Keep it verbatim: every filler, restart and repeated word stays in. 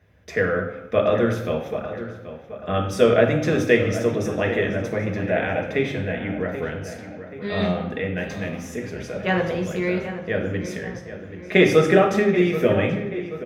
terror, but others fell flat. Um, so I think to this day he still doesn't like it, and that's why he did that adaptation that you referenced um, in nineteen ninety-six or seven. Yeah, the miniseries. Like yeah, the miniseries. Okay, so let's get on to the filming.